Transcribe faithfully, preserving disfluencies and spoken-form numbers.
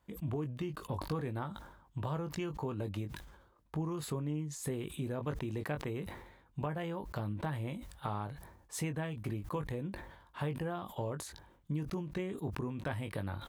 ᱵᱳᱭᱫᱤᱠ ᱚᱠᱛᱚ ᱨᱮᱱᱟᱜ ᱵᱷᱟᱨᱚᱛᱤᱭᱚ ᱠᱚ ᱞᱟᱹᱜᱤᱫ ᱯᱩᱨᱩᱥᱚᱱᱤ ᱥᱮ ᱤᱨᱟᱵᱚᱛᱤ ᱞᱮᱠᱟᱛᱮ ᱵᱟᱰᱟᱭᱚᱜ ᱠᱟᱱ ᱛᱟᱦᱮᱸ ᱟᱨ ᱥᱮᱫᱟᱭ ᱜᱨᱤᱠ ᱠᱚᱴᱷᱮᱱ ᱦᱟᱭᱰᱨᱟᱚᱴᱥ ᱧᱩᱛᱩᱢ ᱛᱮ ᱩᱯᱨᱩᱢ ᱛᱟᱦᱮᱸ ᱠᱟᱱᱟ ᱾